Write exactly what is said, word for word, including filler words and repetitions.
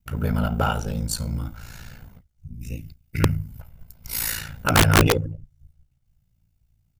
problema alla base, insomma. Sì. Vabbè, no, io